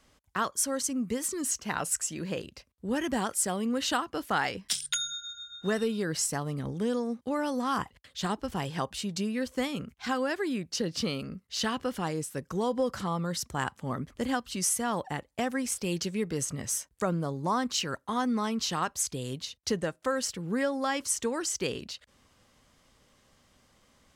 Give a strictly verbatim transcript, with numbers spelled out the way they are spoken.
outsourcing business tasks you hate? What about selling with Shopify? Whether you're selling a little or a lot, Shopify helps you do your thing, however you cha-ching. Shopify is the global commerce platform that helps you sell at every stage of your business. From the launch your online shop stage to the first real-life store stage.